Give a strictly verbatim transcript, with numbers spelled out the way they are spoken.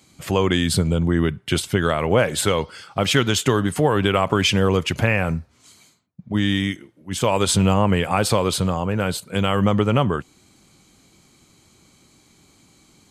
floaties, and then we would just figure out a way. So I've shared this story before. We did Operation Airlift Japan. We we saw the tsunami. I saw the tsunami, and I, and I remember the number.